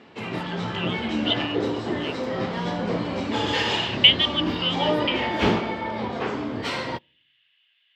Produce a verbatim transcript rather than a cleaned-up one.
And then what follows is